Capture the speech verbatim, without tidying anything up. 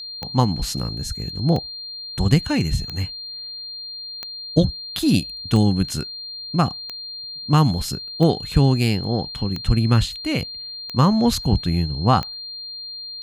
マンモスなんですけれども、どでかいですよね。大きい動物、まあ、マンモスを表現を取り、取りまして、マンモス校というのは、